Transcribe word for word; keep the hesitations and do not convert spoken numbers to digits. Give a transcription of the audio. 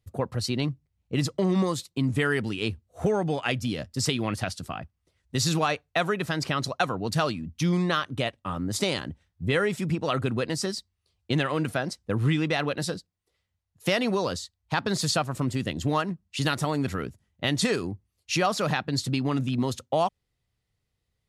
court proceeding, it is almost invariably a horrible idea to say you want to testify. This is why every defense counsel ever will tell you, do not get on the stand. Very few people are good witnesses in their own defense. They're really bad witnesses. Fani Willis happens to suffer from two things. One, she's not telling the truth. And two, she also happens to be one of the most awkward